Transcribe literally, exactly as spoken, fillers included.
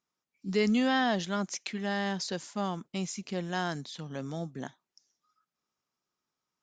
Des nuages lenticulaires se forment ainsi que l'âne sur le Mont Blanc.